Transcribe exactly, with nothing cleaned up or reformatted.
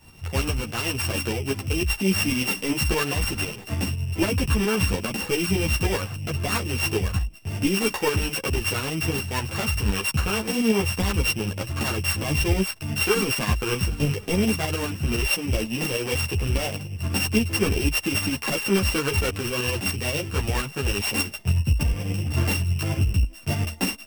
Point of the buying cycle with H T C's in-store messaging. Like a commercial that plays in a store, about your store. These recordings are designed to inform customers currently in the establishment of product specials, service offers, and any vital information that you may wish to convey. Speak to an H T C customer service representative today for more information.